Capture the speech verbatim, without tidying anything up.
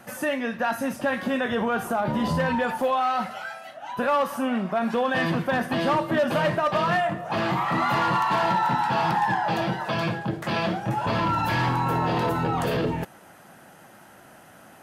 Single, das ist kein Kindergeburtstag, die stellen wir vor draußen beim Donauinselfest. Ich hoffe, ihr seid dabei.